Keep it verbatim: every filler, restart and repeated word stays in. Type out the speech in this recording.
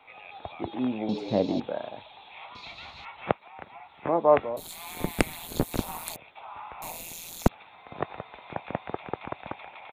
The evil teddy bear. What about that?